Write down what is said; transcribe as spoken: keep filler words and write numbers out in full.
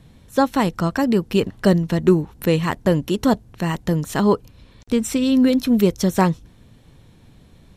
do phải có các điều kiện cần và đủ về hạ tầng kỹ thuật và hạ tầng xã hội. Tiến sĩ Nguyễn Trung Việt cho rằng